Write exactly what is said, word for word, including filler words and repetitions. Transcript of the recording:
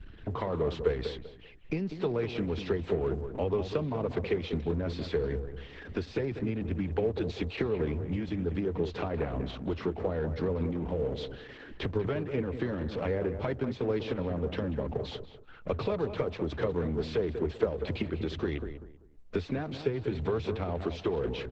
cargo space. Installation was straightforward, although some modifications were necessary. The safe needed to be bolted securely using the vehicle's tie-downs, which required drilling new holes. To prevent interference, I added pipe insulation around the turnbuckles. A clever touch was covering the safe with felt to keep it discreet. The Snap safe is versatile for storage.